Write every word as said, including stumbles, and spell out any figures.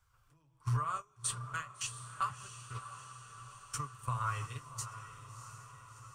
will grow to match the upper joint, provided